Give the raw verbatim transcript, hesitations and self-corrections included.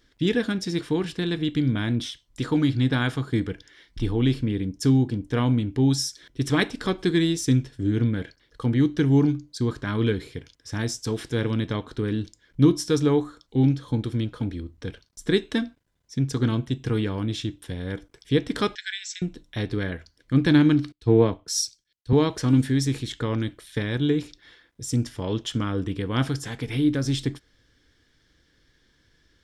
Viren können Sie sich vorstellen wie beim Mensch. Die komme ich nicht einfach über. Die hole ich mir im Zug, im Tram, im Bus. Die zweite Kategorie sind Würmer. Der Computerwurm sucht auch Löcher. Das heisst, Software, die nicht aktuell nutzt das Loch und kommt auf meinen Computer. Das dritte sind sogenannte trojanische Pferde. Die vierte Kategorie sind Adware. Und dann haben wir Hoax. Hoax an und für sich ist gar nicht gefährlich. Es sind Falschmeldungen, die einfach sagen, hey, das ist der